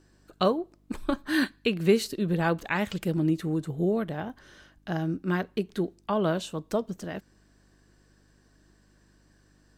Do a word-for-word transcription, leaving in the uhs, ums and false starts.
Oh, ik wist überhaupt eigenlijk helemaal niet hoe het hoorde. Um, maar ik doe alles wat dat betreft